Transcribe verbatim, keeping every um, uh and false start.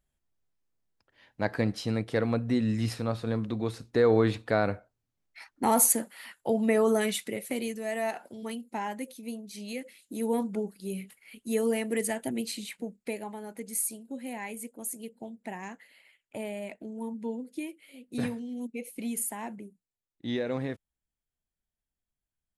Na cantina, que era uma delícia. Nossa, eu lembro do gosto até hoje, cara. Nossa, o meu lanche preferido era uma empada que vendia e o hambúrguer. E eu lembro exatamente de, tipo, pegar uma nota de cinco reais e conseguir comprar é, um hambúrguer e um refri, sabe? E era um